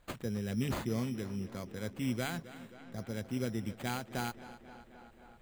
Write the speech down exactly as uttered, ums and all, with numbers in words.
nella mission dell'unità operativa, l'operativa dedicata